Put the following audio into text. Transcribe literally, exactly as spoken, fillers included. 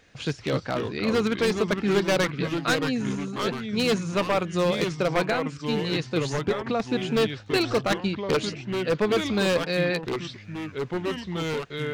Wszystkie okazje. I zazwyczaj jest to taki zegarek, wiesz, ani z, nie jest za bardzo ekstrawagancki, nie jest też zbyt klasyczny, tylko taki, wiesz, powiedzmy... powiedzmy